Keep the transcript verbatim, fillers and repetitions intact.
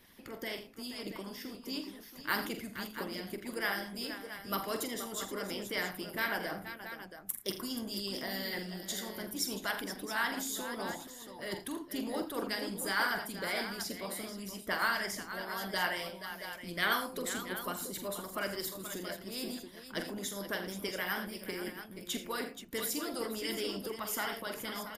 protetti, riconosciuti, anche più piccoli, anche più grandi, ma poi ce ne sono sicuramente anche in Canada, e quindi ehm, ci sono tantissimi parchi naturali, sono eh, tutti molto organizzati, belli, si possono visitare, si può andare in auto, si, può fa- si possono fare delle escursioni a piedi, alcuni sono talmente grandi che ci puoi persino dormire dentro, passare qualche notte